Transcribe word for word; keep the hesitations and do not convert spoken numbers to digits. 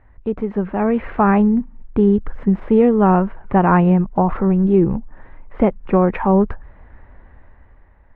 It is a very fine, deep, sincere love that I am offering you, said George Holt.